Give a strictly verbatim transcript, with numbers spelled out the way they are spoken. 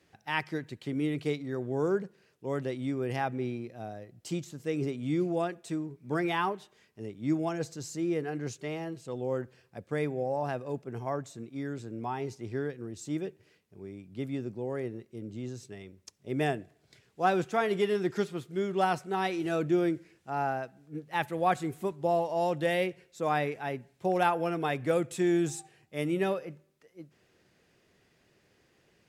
accurate to communicate your word. Lord, that you would have me uh, teach the things that you want to bring out and that you want us to see and understand. So, Lord, I pray we'll all have open hearts and ears and minds to hear it and receive it. And we give you the glory in, in Jesus' name. Amen. Well, I was trying to get into the Christmas mood last night, you know, doing, uh, after watching football all day. So I, I pulled out one of my go-tos. And, you know, it,